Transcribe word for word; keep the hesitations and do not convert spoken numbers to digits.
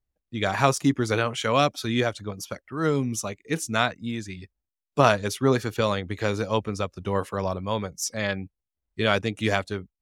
You got housekeepers that don't show up, so you have to go inspect rooms. Like, it's not easy, but it's really fulfilling because it opens up the door for a lot of moments. And, you know, I think you have to